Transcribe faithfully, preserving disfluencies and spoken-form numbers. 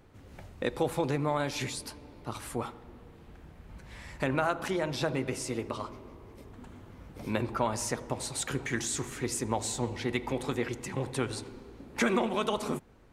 est profondément injuste, parfois. Elle m'a appris à ne jamais baisser les bras. Même quand un serpent sans scrupules soufflait ses mensonges et des contre-vérités honteuses. Que nombre d'entre vous